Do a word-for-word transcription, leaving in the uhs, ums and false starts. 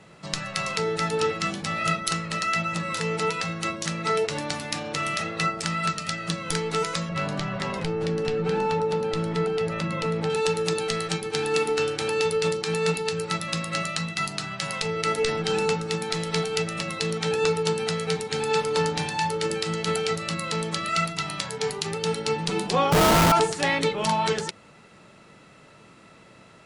Oh, Sandy boys.